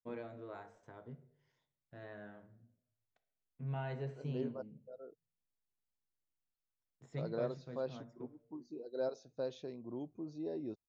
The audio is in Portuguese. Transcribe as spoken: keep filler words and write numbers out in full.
morando lá, sabe? É, mas É mesmo, assim, a sim, galera pode, se pode fecha falar, em desculpa. grupos, e a galera se fecha em grupos e é isso.